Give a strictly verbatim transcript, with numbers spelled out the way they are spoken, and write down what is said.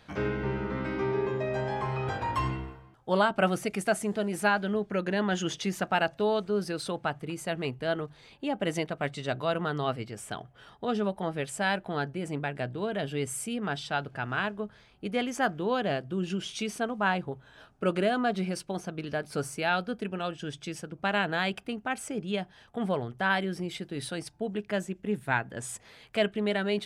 Olá para você que está sintonizado no programa Justiça para Todos. Eu sou Patrícia Armentano e apresento a partir de agora uma nova edição. Hoje eu vou conversar com a desembargadora Joeci Machado Camargo, idealizadora do Justiça no Bairro, programa de responsabilidade social do Tribunal de Justiça do Paraná e que tem parceria com voluntários e instituições públicas e privadas. Quero primeiramente